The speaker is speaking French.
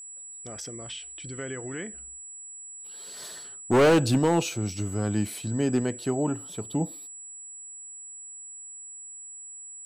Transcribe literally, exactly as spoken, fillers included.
Ah, ça marche. Tu devais aller rouler? Ouais, dimanche, je devais aller filmer des mecs qui roulent, surtout.